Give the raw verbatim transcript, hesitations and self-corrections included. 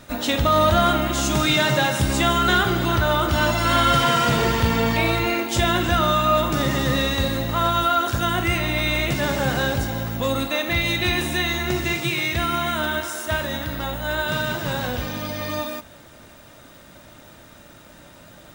که باران شوید از جانم گناهم، این کلام آخرینت برده میل زندگی را از سر من.